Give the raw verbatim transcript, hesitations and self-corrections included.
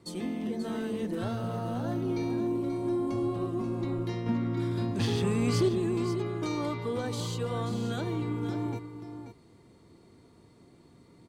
Жизнью воплощенной